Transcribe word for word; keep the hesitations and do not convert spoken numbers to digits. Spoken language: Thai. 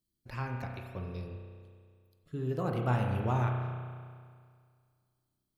ท่านกับอีกคนนึงคือต้องอธิบายอย่างนี้ว่า